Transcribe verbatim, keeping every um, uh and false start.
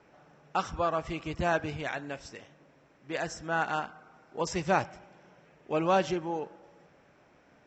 أخبر في كتابه عن نفسه بأسماء وصفات، والواجب